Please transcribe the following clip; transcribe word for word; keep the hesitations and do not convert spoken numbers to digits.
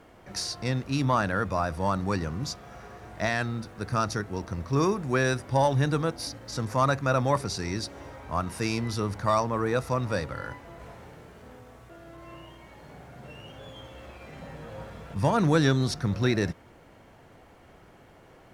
in E minor by Vaughan Williams, and the concert will conclude with Paul Hindemith's Symphonic Metamorphoses on themes of Carl Maria von Weber. Vaughan Williams completed